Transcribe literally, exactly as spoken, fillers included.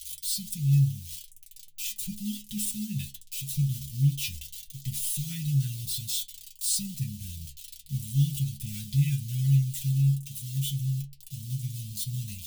Something in her. She could not define it. She could not reach it. It defied analysis. Something, then, revolted at the idea of marrying Cuddy, divorcing him, and living on his money.